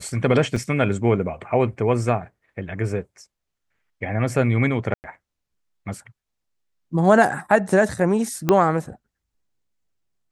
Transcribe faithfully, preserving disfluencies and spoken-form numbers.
بس انت بلاش تستنى الاسبوع اللي بعده، حاول توزع الاجازات. يعني مثلا يومين وتريح مثلا. ما هو انا حد ثلاث خميس جمعه مثلا.